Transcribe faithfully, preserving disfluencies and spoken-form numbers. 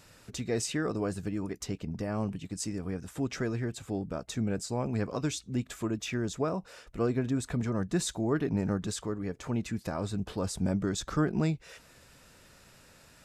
to you guys here, otherwise the video will get taken down. But you can see that we have the full trailer here. It's a full about two minutes long. We have other leaked footage here as well, but all you got to do is come join our Discord, and in our Discord we have twenty-two thousand plus members currently.